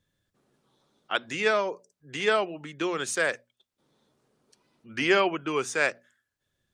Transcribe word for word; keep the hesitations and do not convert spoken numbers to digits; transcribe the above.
Uh, D L D L will be doing a set. D L would do a set